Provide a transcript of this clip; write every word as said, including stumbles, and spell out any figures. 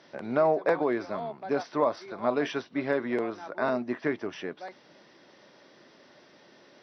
No egoism, distrust, malicious behaviors, and dictatorships.